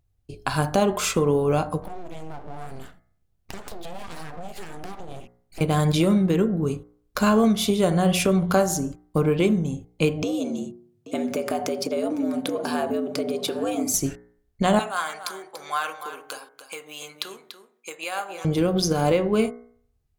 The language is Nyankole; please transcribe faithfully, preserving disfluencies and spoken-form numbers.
ahatarikushoboora okw'omurema gwoona katugire aha rw'eihanga rye erangi y'omubiri gwe kaaba omushaija narishi omukazi orurimi ediini emiteekateekere y'omuntu aha by'obutegyeki bw'ensi nari abantu omu arikuruga ebintu ebyabungire obuzaare bwe